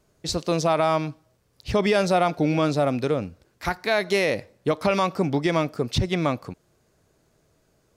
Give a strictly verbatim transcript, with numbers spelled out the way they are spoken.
있었던 사람, 협의한 사람, 공모한 사람들은 각각의 역할만큼, 무게만큼, 책임만큼